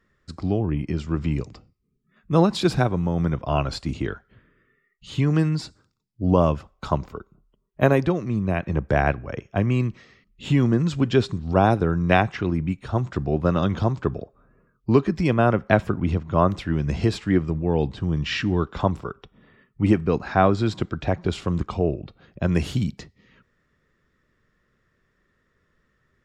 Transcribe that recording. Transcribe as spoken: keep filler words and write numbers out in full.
His glory is revealed. Now let's just have a moment of honesty here. Humans love comfort. And I don't mean that in a bad way. I mean, humans would just rather naturally be comfortable than uncomfortable. Look at the amount of effort we have gone through in the history of the world to ensure comfort. We have built houses to protect us from the cold and the heat.